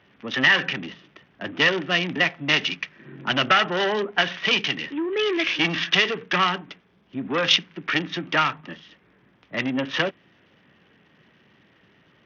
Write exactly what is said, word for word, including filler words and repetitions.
was an alchemist, a delver in black magic, and above all, a Satanist. You mean that he... Instead of God, he worshipped the Prince of Darkness. And in a certain...